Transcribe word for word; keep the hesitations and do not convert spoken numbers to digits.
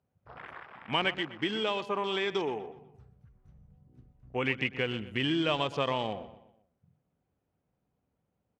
మనకి బిల్ అవసరం లేదు, పొలిటికల్ విల్ అవసరం.